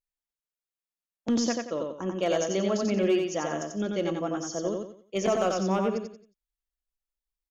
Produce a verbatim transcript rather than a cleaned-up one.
Un sector en què les llengües minoritzades no tenen bona salut és el dels mòbils.